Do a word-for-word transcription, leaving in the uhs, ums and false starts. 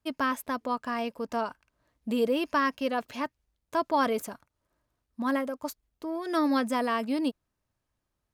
के पास्ता पकाएको त धेरै पाकेर फ्यात्त परेछ। मलाई त कस्तो नमज्जा लाग्यो नि।